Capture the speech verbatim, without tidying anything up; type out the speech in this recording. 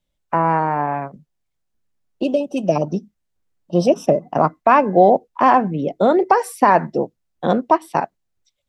a identidade de Gessé. Ela pagou a via. Ano passado, ano passado.